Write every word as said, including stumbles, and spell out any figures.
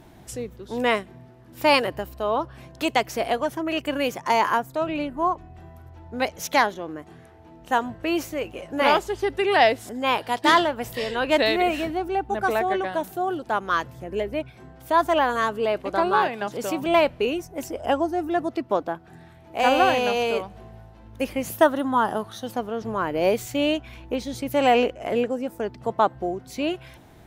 τους. Ναι, φαίνεται αυτό. Κοίταξε, εγώ θα είμαι ειλικρινής. Ε, αυτό λίγο με σκιάζομαι. Θα μου πεις, ναι. Πρόσεχε τι λες. Ναι, κατάλαβες τι εννοώ, γιατί, γιατί δεν βλέπω καθόλου, καθόλου τα μάτια. Δηλαδή, θα ήθελα να βλέπω ε, τα μάτια. Εσύ βλέπεις, εσύ, εγώ δεν βλέπω τίποτα. Καλό ε, είναι αυτό. Η χρυσή σταυρή μου, ο χρυσός σταυρός μου αρέσει. Ίσως ήθελα λίγο διαφορετικό παπούτσι.